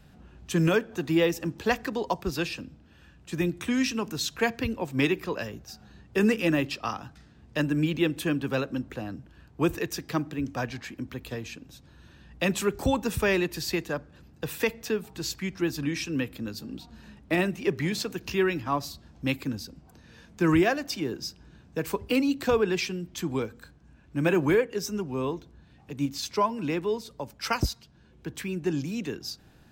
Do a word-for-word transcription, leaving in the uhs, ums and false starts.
to note the D A's implacable opposition to the inclusion of the scrapping of medical aids in the N H I and the medium-term development plan with its accompanying budgetary implications, and to record the failure to set up effective dispute resolution mechanisms and the abuse of the clearinghouse mechanism. The reality is that for any coalition to work, no matter where it is in the world, it needs strong levels of trust between the leaders